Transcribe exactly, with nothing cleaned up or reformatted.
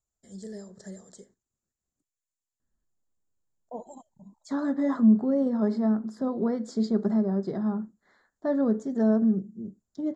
一类我不太了解。哦，小海贝很贵，好像，所以我也其实也不太了解哈。但是我记得，嗯，嗯因为